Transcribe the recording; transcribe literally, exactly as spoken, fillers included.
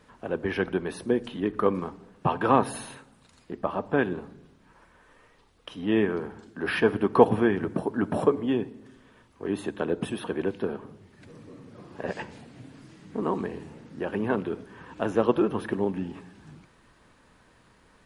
à l'abbé Jacques de Mesmer, qui est comme par grâce et par appel, qui est euh, le chef de corvée, le, pro- le premier. Vous voyez, c'est un lapsus révélateur. Eh. Non, non, mais il n'y a rien de hasardeux dans ce que l'on dit.